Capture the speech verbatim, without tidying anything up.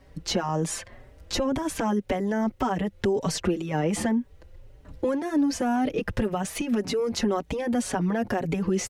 Charles ਚੌਦਾਂ ਸਾਲ ਪਹਿਲਾਂ ਭਾਰਤ ਤੋਂ ਆਸਟ੍ਰੇਲੀਆ ਆਏ ਸਨ। ਉਹਨਾਂ ਅਨੁਸਾਰ ਇੱਕ ਪ੍ਰਵਾਸੀ ਵਜੋਂ ਚੁਣੌਤੀਆਂ ਦਾ ਸਾਹਮਣਾ ਕਰਦੇ ਹੋਏ